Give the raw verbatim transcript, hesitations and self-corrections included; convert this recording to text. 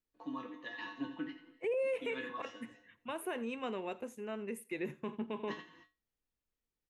困るみたいなのをね、え言われえ、わましたね。まさに今の私なんですけれども。